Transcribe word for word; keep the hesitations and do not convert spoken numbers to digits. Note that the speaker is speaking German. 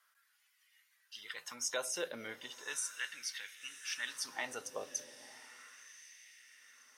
Die Rettungsgasse ermöglicht es Rettungskräften, schnell zum Einsatzort zu kommen.